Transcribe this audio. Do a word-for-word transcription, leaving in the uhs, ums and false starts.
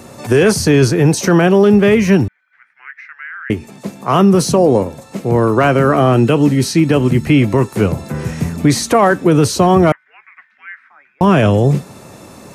This is Instrumental Invasion with Mike Shamari on the solo, or rather on W C W P Brookville. We start with a song I wanted to play for a while.